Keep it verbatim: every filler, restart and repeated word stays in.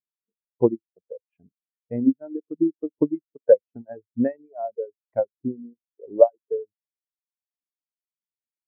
police protection. And he's under police, police protection as many other cartoonists, writers,